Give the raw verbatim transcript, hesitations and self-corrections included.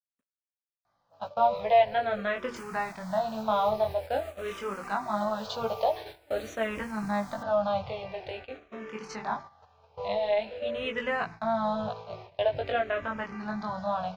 അപ്പോൾ ഇവിടെ എണ്ണ നന്നായിട്ട് ചൂടായിട്ടുണ്ട്. ഇനി മാവ് നമുക്ക് ഒഴിച്ചു കൊടുക്കാം. മാവ് ഒഴിച്ചു കൊടുത്ത് ഒരു സൈഡ് നന്നായിട്ട് ബ്രൗൺ ആയി കഴിയുമ്പോഴത്തേക്കും തിരിച്ചിടാം. ഇനി ഇതിൽ എളുപ്പത്തിൽ ഉണ്ടാക്കാൻ പറ്റുന്നില്ലെന്ന് തോന്നുവാണെങ്കിൽ